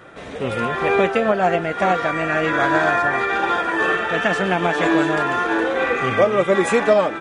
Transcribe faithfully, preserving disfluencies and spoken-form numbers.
Uh-huh. Después tengo las de metal también ahí guardadas. Estas son las más económicas. Uh-huh. Bueno, los felicito.